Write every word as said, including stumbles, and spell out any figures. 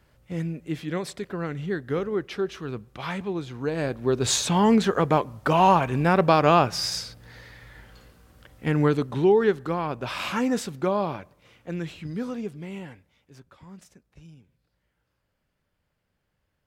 And if you don't stick around here, go to a church where the Bible is read, where the songs are about God and not about us, and where the glory of God, the highness of God, and the humility of man is a constant theme.